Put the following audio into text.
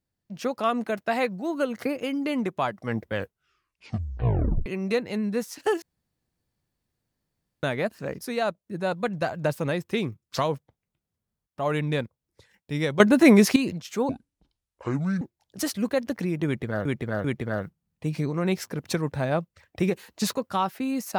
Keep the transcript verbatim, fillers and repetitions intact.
जो काम करता है गूगल के इंडियन डिपार्टमेंट में. Indian in this I guess, right? So yeah, that, but that, that's a nice thing. Proud, proud Indian. ठीक है. But the thing is कि जो I mean, just look at the creativity man, creativity man. ठीक है. उन्होंने एक scripture उठाया, ठीक है, जिसको काफी